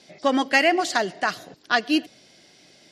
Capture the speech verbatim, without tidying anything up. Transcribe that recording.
como queremos al Tajo. Aquí